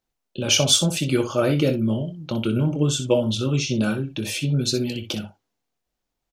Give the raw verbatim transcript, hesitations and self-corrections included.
La chanson figurera également dans de nombreuses bandes originales de films américains.